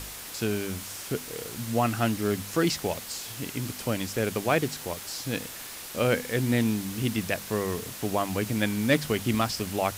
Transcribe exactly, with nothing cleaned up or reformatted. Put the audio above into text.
sort of one hundred free squats in between instead of the weighted squats. Uh, and then he did that for for one week, and then the next week he must have like